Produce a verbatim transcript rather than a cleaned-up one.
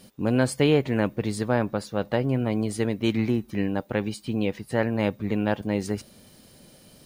Мы настоятельно призываем посла Танина незамедлительно провести неофициальное пленарное заседание.